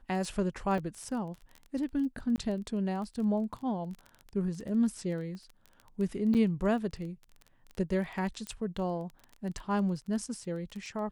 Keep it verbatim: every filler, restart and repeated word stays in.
As for the tribe itself, it had been content to announce to Montcalm, through his emissaries, with Indian brevity, that their hatchets were dull and time was necessary to sharpen